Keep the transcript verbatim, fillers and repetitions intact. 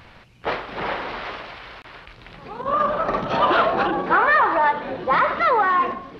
All right, that's the way.